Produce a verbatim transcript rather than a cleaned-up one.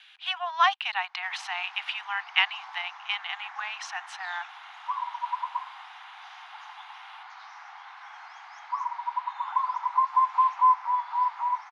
He will like it, I dare say, if you learn anything in any way, said Sarah.